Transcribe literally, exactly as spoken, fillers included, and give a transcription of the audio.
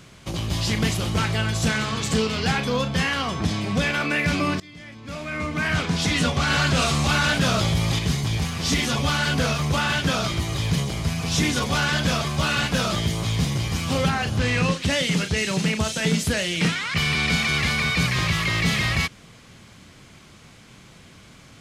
She makes the rock kind of sounds till the light goes down. When I make a move, she ain't nowhere around. She's a wind up, wind up. She's a wind up, wind up. She's a wind up, wind up. Her eyes say okay, but they don't mean what they say.